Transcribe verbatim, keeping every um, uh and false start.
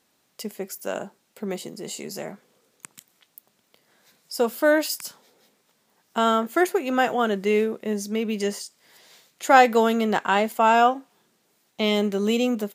to fix the permissions issues there. So first, um, first what you might want to do is maybe just try going into iFile and deleting the